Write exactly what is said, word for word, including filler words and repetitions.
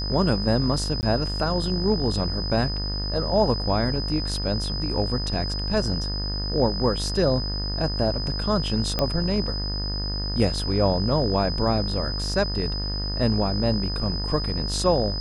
One of them must have had a thousand rubles on her back, and all acquired at the expense of the overtaxed peasant, or worse still, at that of the conscience of her neighbor. Yes, we all know why bribes are accepted, and why men become crooked in soul,